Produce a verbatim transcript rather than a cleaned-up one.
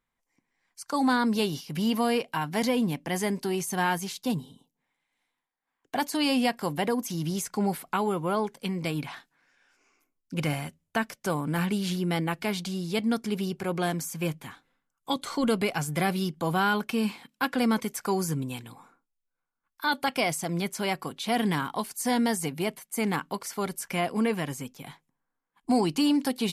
Zkoumám jejich vývoj a veřejně prezentuji svá zjištění. Pracuji jako vedoucí výzkumu v Our World in Data, kde takto nahlížíme na každý jednotlivý problém světa. Od chudoby a zdraví po války a klimatickou změnu. A také jsem něco jako černá ovce mezi vědci na Oxfordské univerzitě. Můj tým totiž